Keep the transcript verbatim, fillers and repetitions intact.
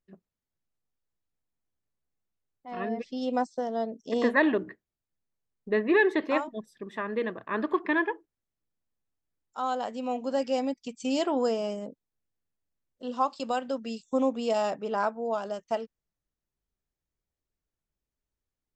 آه عندك في مثلا ايه؟ التزلج، ده دي بقى مش هتلاقيها اه في مصر، مش عندنا بقى، عندكم في كندا؟ اه لا دي موجودة جامد كتير. والهوكي برضو بيكونوا بي... بيلعبوا على تلج.